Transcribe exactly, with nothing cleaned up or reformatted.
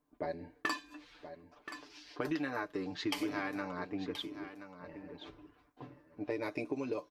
pan. Pan. Pwede na nating silbihan ng ating gasol. ng ating gasol. Hintayin natin kumulo.